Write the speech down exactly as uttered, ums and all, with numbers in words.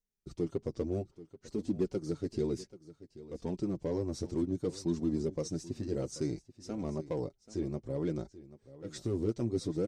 Только потому, что тебе так захотелось. Потом ты напала на сотрудников службы безопасности Федерации. Сама напала, целенаправленно. Так что в этом государстве